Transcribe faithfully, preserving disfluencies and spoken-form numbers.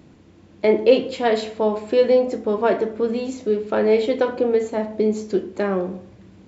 an eighth charge for failing to provide the police with financial documents has been stood down